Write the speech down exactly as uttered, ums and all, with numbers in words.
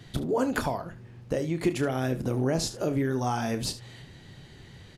one car that you could drive the rest of your lives